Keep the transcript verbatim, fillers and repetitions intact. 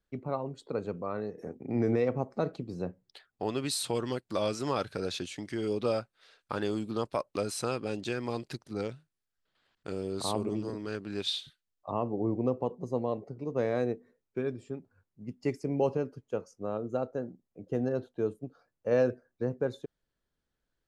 İyi para almıştır acaba? Hani ne, neye patlar ki bize? Onu bir sormak lazım arkadaşa. Çünkü o da hani uyguna patlarsa bence mantıklı. Ee, Abi sorun uygun, olmayabilir. abi uyguna patlasa mantıklı da yani şöyle düşün. Gideceksin bir otel tutacaksın abi. Zaten kendine tutuyorsun. Eğer rehber